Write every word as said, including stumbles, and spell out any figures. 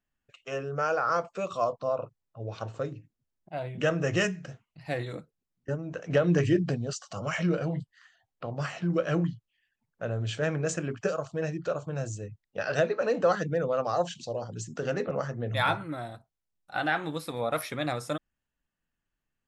الملعب في خطر. هو حرفيا ايوه. جامده جدا. ايوه. جامده جامده جدا يا اسطى، طعمها حلو قوي. طعمها حلو قوي. انا مش فاهم الناس اللي بتقرف منها دي بتقرف منها ازاي، يعني غالبا انت واحد منهم، انا ما اعرفش بصراحه، بس انت غالبا واحد يا منهم يعني. عم انا يا عم بص ما بعرفش منها، بس انا